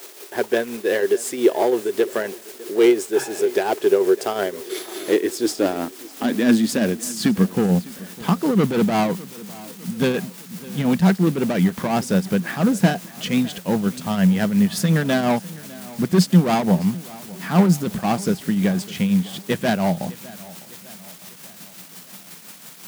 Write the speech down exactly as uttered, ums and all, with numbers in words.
have been there to see all of the different ways this is adapted over time. It's just, uh, as you said, it's super cool. Talk a little bit about the, you know, we talked a little bit about your process, but how does that changed over time? You have a new singer now. With this new album, how has the process for you guys changed, if at all?